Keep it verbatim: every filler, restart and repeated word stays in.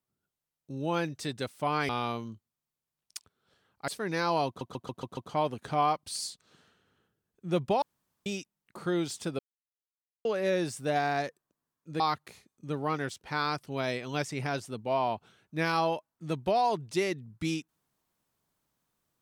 one to define. Um, as for now, I'll c- c- c- call the cops. The ball beat Cruz to the ball is that the block the runner's pathway unless he has the ball. Now, the ball did beat